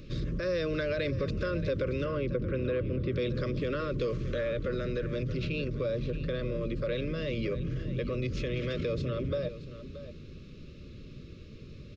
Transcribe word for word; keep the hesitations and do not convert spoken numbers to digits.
È una gara importante per noi per prendere punti per il campionato, eh, per l'Under venticinque cercheremo di fare il meglio, le condizioni meteo sono avverse.